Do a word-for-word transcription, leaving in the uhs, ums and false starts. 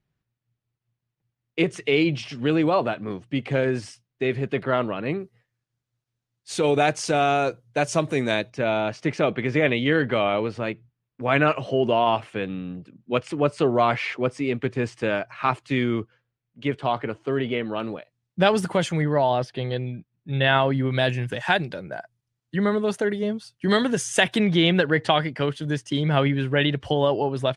it's aged really well, that move, because they've hit the ground running. So that's uh, that's something that uh, sticks out, because again, a year ago I was like, why not hold off? And what's what's the rush? What's the impetus to have to give Tocchet a thirty game runway? That was the question we were all asking, and now you imagine if they hadn't done that. You remember those thirty games? Do you remember the second game that Rick Tocchet coached of this team, how he was ready to pull out what was left